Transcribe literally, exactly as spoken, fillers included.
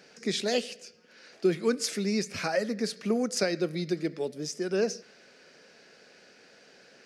Geschlecht. Durch uns fließt heiliges Blut seit der Wiedergeburt. Wisst ihr das?